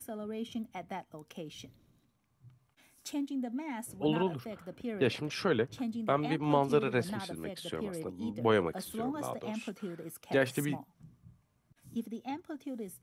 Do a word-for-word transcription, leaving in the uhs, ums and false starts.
acceleration at that location. Changing the mass will not affect the period. Ya şimdi şöyle, ben bir manzara resmi çizmek istiyorum aslında, boyamak istiyorum daha doğrusu. Ya işte bir